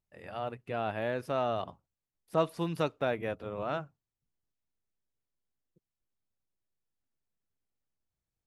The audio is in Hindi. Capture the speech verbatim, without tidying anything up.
यार क्या है ऐसा? सब सुन सकता है क्या तेरे को, हाँ?